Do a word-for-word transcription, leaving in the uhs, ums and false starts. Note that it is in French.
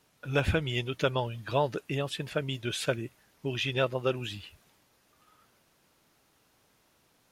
La famille est notamment une grande et ancienne famille de Salé, originaire d'Andalousie.